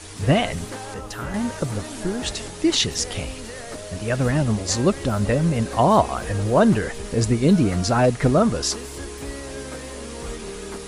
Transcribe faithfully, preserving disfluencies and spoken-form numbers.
Then the time of the first fishes came, and the other animals looked on them in awe and wonder as the Indians eyed Columbus.